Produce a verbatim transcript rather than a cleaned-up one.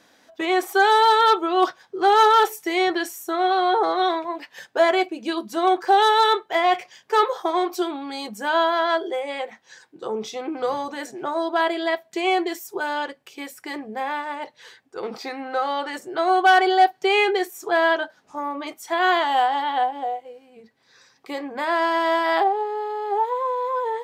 been sorrow, lost in the song. But if you don't come back, come home to me, darling. Don't you know there's nobody left in this world to kiss goodnight? Don't you know there's nobody left in this world to hold me tight? Good night.